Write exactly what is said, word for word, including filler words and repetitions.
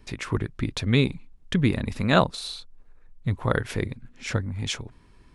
advantage would it be to me to be anything else?" inquired Fagin, shrugging his shoulders.